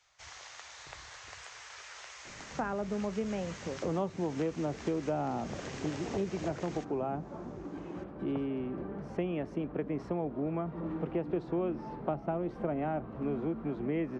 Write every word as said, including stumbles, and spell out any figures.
Fala do movimento. O nosso movimento nasceu da indignação popular e sem assim pretensão alguma, porque as pessoas passaram a estranhar nos últimos meses